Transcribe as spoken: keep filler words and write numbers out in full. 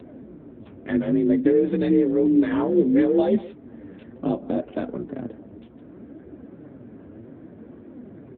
And I mean, like, there isn't any room now in real life. Oh, that, that went bad.